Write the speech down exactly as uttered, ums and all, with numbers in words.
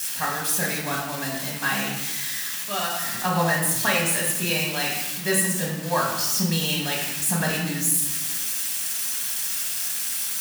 Proverbs thirty-one woman in my book, A Woman's Place, as being like, this has been warped to mean like somebody who's